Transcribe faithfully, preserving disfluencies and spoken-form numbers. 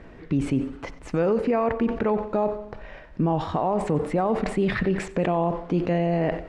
bin seit zwölf Jahren bei ProCap, mache auch Sozialversicherungsberatungen,